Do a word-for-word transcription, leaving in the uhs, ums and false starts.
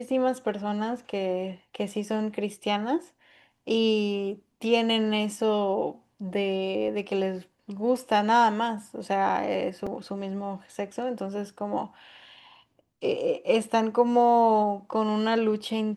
Muchísimas personas que que sí son cristianas y tienen eso de de que les gusta nada más, o sea, eh, su su mismo sexo, entonces como, eh, están como con una lucha